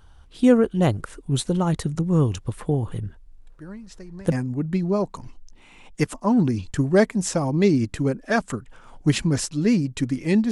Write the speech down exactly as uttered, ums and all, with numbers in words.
Here at length was the light of the world before him. The man would be welcome, if only to reconcile me to an effort which must lead to the end